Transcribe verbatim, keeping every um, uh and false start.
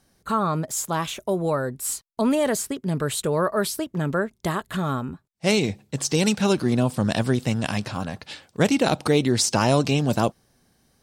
com slash awards. Only at a Sleep Number store or sleep number dot com. Hey, it's Danny Pellegrino from Everything Iconic. Ready to upgrade your style game without